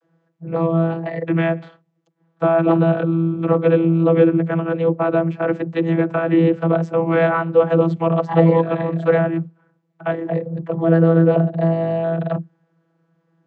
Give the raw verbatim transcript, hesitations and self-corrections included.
اللي هو مات. فالراجل الأبيض اللي كان غني وبعدها مش عارف الدنيا جت عليه فبقى سواق عند واحد أسمر أصلا وهو كان أيوه عنصري عليهم. أيوه أيوه طب ولا ده ولا ده آه